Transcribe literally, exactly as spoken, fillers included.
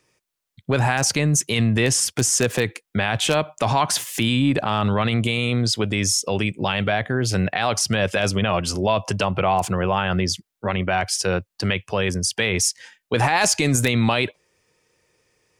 with Haskins in this specific matchup. The Hawks feed on running games with these elite linebackers, and Alex Smith, as we know, just love to dump it off and rely on these running backs to to make plays in space. With Haskins, they might